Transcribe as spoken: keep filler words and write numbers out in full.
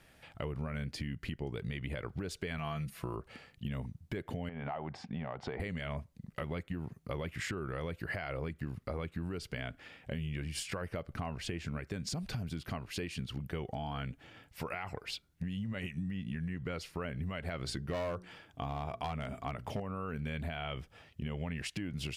I would run into people that maybe had a wristband on for, you know, Bitcoin. And I would, you know, I'd say, hey man, I like your, I like your shirt, or I like your hat. I like your, I like your wristband. And you know, you strike up a conversation right then. Sometimes those conversations would go on for hours. I mean, you might meet your new best friend. You might have a cigar uh, on a on a corner, and then have, you know, one of your students or